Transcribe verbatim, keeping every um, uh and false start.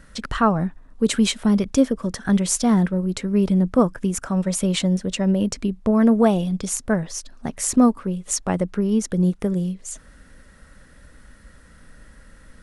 power, which we should find it difficult to understand were we to read in a book these conversations which are made to be borne away and dispersed, like smoke wreaths by the breeze beneath the leaves.